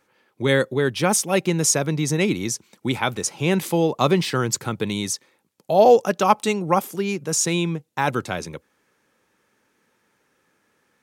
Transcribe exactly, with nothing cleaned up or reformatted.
where, where just like in the seventies and eighties, we have this handful of insurance companies all adopting roughly the same advertising approach.